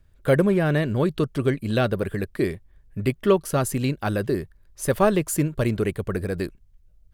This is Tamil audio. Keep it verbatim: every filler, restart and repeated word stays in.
கடுமையான நோய்த்தொற்றுகள் இல்லாதவர்களுக்கு டிக்ளோக்ஸாசிலின் அல்லது செஃபாலெக்சின் பரிந்துரைக்கப்படுகிறது.